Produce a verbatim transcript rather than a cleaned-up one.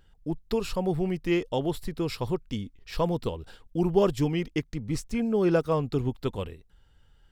উত্তর সমভূমিতে অবস্থিত শহরটি সমতল, উর্বর জমির একটি বিস্তীর্ণ এলাকা অন্তর্ভুক্ত করে।